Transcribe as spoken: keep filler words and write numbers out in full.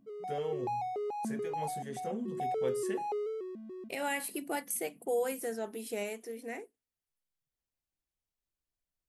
Então, você tem alguma sugestão do que que pode ser? Eu acho que pode ser coisas, objetos, né?